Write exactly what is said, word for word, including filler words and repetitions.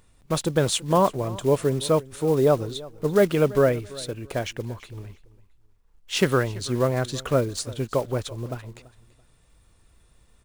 Must have been a smart one to offer himself before the others. A regular brave, said Lukashka mockingly, shivering as he wrung out his clothes that had got wet on the bank.